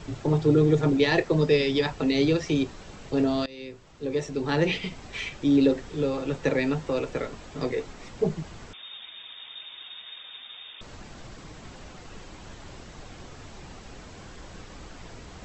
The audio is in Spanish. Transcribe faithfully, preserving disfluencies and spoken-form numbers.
cómo es tu núcleo familiar, cómo te llevas con ellos y, bueno, eh, lo que hace tu madre y lo, lo, los terrenos, todos los terrenos. Ok.